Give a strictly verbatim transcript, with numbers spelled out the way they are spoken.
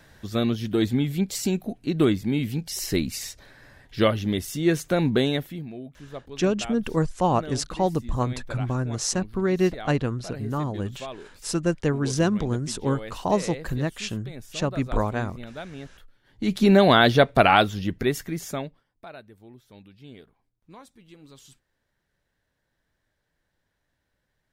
os anos de dois mil e vinte e cinco e dois mil e vinte e seis. Jorge Messias também afirmou que os aposentados Judgment or thought is called upon to combine the separated items of knowledge so that their resemblance or causal connection shall be brought out. E que não haja prazo de prescrição para a devolução do dinheiro. Nós pedimos a